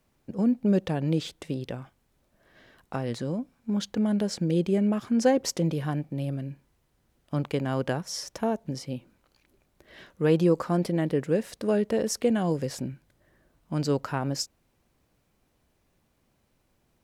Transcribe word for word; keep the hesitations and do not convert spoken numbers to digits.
und Mütter nicht wieder. Also musste man das Medienmachen selbst in die Hand nehmen. Und genau das taten sie. Radio Continental Drift wollte es genau wissen. Und so kam es